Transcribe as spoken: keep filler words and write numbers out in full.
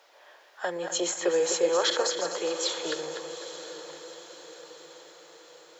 Аметистовая сережка смотреть фильм.